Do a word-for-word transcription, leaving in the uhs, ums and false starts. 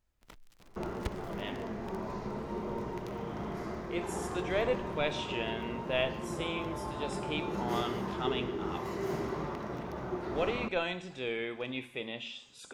Amen. It's the dreaded question that seems to just keep on coming up. What are you going to do when you finish school?